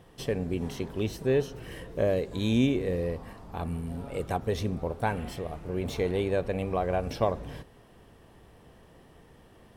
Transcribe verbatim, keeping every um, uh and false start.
cent vint ciclistes eh, i eh, amb etapes importants. La província de Lleida tenim la gran sort